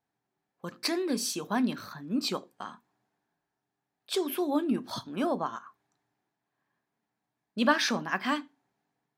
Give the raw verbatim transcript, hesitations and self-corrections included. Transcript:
我真的喜欢你很久了，就做我女朋友吧。你把手拿开。